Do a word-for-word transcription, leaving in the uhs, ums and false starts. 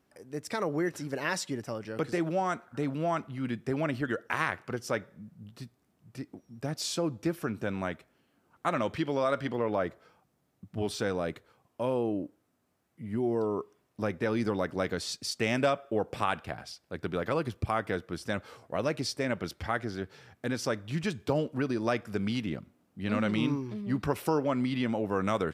it's kind of weird to even ask you to tell a joke. But they want they want you to they want to hear your act. But it's like d d that's so different than like I don't know. People a lot of people are like will say like, oh, you're like they'll either like like a stand up or podcast. Like they'll be like, I like his podcast, but stand up, or I like his stand up as podcast. And it's like you just don't really like the medium. You know mm-hmm. what I mean? Mm-hmm. You prefer one medium over another.